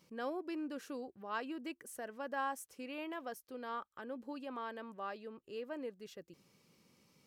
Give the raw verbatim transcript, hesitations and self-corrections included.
नौबिन्दुषु वायुदिक् सर्वदा स्थिरेण वस्तुना अनुभूयमानं वायुम् एव निर्दिशति।